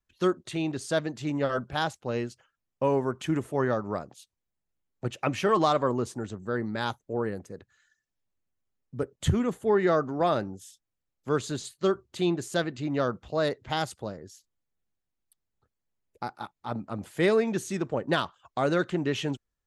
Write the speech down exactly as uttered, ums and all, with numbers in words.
thirteen to seventeen yard pass plays over two to four yard runs, which I'm sure a lot of our listeners are very math oriented, but two to four yard runs versus thirteen to seventeen yard play pass plays. I, I, I'm, I'm failing to see the point. Now, are there conditions